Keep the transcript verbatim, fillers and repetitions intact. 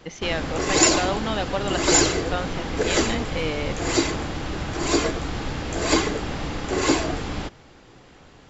decía, o sea, que cada uno de acuerdo a las circunstancias que tiene, eh,